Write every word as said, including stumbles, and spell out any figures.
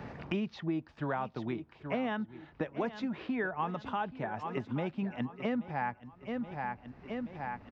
each week throughout the week, and that what you hear on the podcast is making an impact, impact, impact,